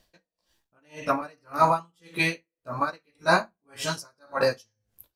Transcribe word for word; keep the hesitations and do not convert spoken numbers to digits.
અને તમારે જણાવવાનું છે કે તમારે કેટલા ક્વેશ્ચન સાચા પડ્યા છે.